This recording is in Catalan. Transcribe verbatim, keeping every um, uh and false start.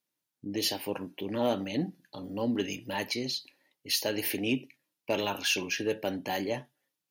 Desafortunadament, el nombre d'imatges està definit per la resolució de pantalla